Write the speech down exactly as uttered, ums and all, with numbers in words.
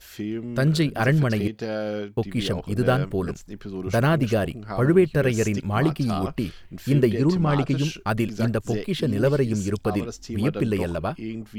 தஞ்சை அரண்மனையின் பொக்கிஷம் இதுதான் போலும். தனாதிகாரி பழுவேட்டரையரின் மாளிகையை ஒட்டி இந்த இருள் மாளிகையும் அதில் இந்த பொக்கிஷ நிலவரையும் இருப்பதில் வியப்பில்லை அல்லவா?